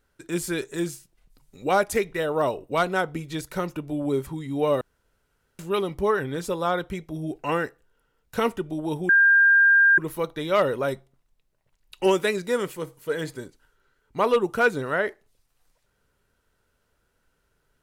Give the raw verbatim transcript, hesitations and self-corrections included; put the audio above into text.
it's a, it's why take that route? Why not be just comfortable with who you are? It's real important. There's a lot of people who aren't comfortable with who the fuck they are. Like on Thanksgiving, for for instance, my little cousin, right?